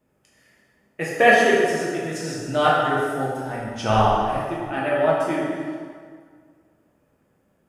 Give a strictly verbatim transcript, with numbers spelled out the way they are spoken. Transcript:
Especially if this is, if this is not your full-time job. I have to, and I want to